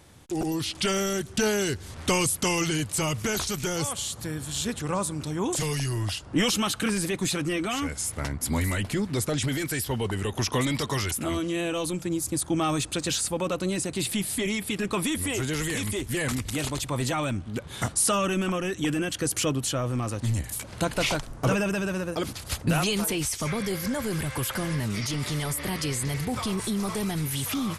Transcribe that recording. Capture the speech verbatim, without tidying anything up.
Uszczeki, to stolica Bieszczady. Oż ty, w życiu rozum to już? To już. Już masz kryzys wieku średniego? Przestań. Z moim I Q dostaliśmy więcej swobody w roku szkolnym, to korzystam. No nie, rozum, ty nic nie skumałeś. Przecież swoboda to nie jest jakieś fifi-rifi, tylko wifi. No przecież wiem, wifi. wiem. Wiesz, bo ci powiedziałem. Sorry, memory, jedyneczkę z przodu trzeba wymazać. Nie. Tak, tak, tak. Ale... Dawaj, dawaj, dawaj, dawaj. Ale... Więcej swobody w nowym roku szkolnym dzięki Neostradzie z netbookiem i modemem Wi-Fi